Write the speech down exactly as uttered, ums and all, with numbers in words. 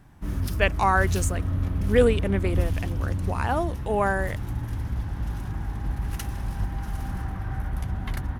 that are just like really innovative and worthwhile, or